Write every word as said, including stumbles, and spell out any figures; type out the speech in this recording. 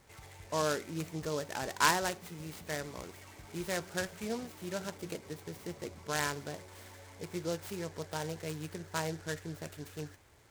or you can go without it. I like to use pheromones. These are perfumes. You don't have to get the specific brand, but if you go to your Botanica, you can find perfumes that contain